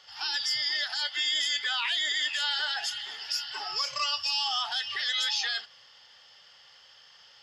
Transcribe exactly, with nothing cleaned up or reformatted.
عليها بيد عيده والرضاها كل شيء.